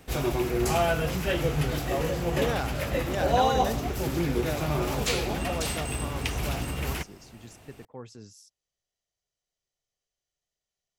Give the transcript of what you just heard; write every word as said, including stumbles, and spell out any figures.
아, 나 진짜 이거 Yeah, yeah. Now I mentioned the book. You just hit the courses